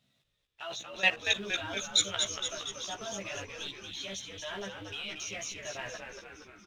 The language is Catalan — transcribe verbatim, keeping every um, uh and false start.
Els governs locals són els responsables de garantir i gestionar la convivència ciutadana.